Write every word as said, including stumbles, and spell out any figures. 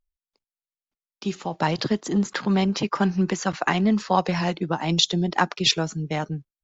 Die Vorbeitrittsinstrumente konnten bis auf einen Vorbehalt übereinstimmend abgeschlossen werden.